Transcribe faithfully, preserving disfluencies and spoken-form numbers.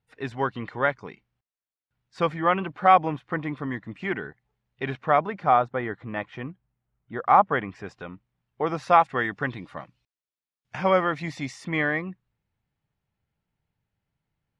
is working correctly. So if you run into problems printing from your computer, it is probably caused by your connection, your operating system, or the software you're printing from. However, if you see smearing,